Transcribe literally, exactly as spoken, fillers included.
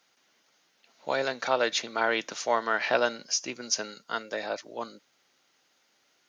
While in college he married the former Helen Stevenson and they had one